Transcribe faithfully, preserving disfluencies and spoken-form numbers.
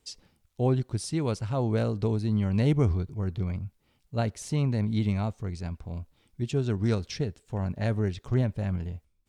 all you could see was how well those in your neighborhood were doing, like seeing them eating out, for example, which was a real treat for an average Korean family.